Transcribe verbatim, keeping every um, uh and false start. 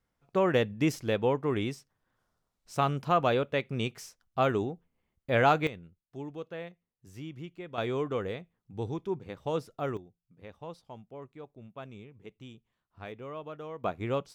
Reddy's laboratories, Shantha Biotechnics আৰু এৰাগেন (পূৰ্বতে G V K বায়)ৰ দৰে বহুতো ভেষজ আৰু ভেষজ সম্পৰ্কীয় কোম্পানীৰ ভেটি হায়দৰাবাদৰ বাহিৰত